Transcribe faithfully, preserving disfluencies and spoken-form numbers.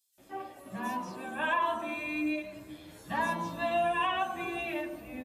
That's where I'll be. That's where I'll be if you